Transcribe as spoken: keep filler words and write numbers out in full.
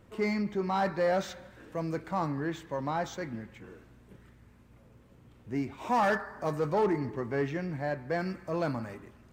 came to my desk from the Congress for my signature. The heart of the voting provision had been eliminated.